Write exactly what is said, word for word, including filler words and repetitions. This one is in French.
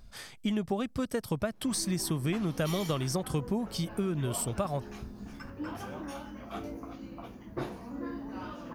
Il ne pourrait peut-être pas tous les sauver, notamment dans les entrepôts qui, eux, ne sont pas rentables.